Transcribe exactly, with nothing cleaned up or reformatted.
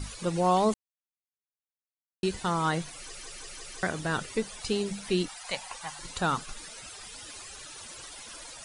The walls are high, about fifteen feet thick at the top.